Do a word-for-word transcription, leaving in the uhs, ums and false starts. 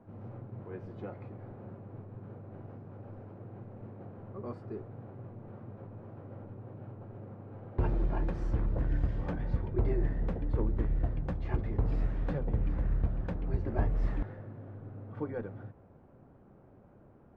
Where's the jacket? I lost it. That's, that's what we do. That's what we do. Champions. Champions. Where's the bats? I thought you had them.